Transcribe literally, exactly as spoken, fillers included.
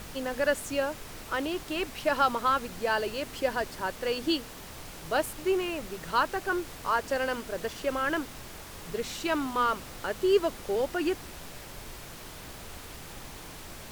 नगरस्य अनेकेभ्यः महाविद्यालयेभ्यः छात्रैः बस्दिने विघातकम् आचरणं प्रदर्श्यमाणं दृश्यं माम् अतीव कोपयत्।